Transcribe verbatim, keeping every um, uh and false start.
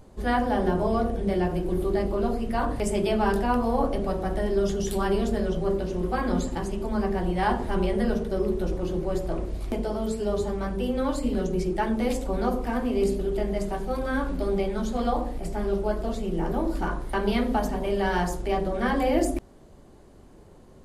Tras la labor de la agricultura ecológica que se lleva a cabo por parte de los usuarios de los huertos urbanos, así como la calidad también de los productos, por supuesto. Que todos los salmantinos y los visitantes conozcan y disfruten de esta zona donde no solo están los huertos y la lonja, también pasarelas peatonales.